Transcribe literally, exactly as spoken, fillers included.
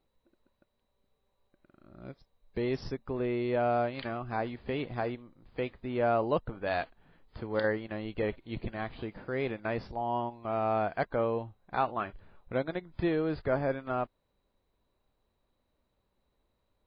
Uh, that's basically, uh, you know, how you fake how you fake the uh, look of that, to where you know you get you can actually create a nice long uh, echo outline. What I'm going to do is go ahead and uh,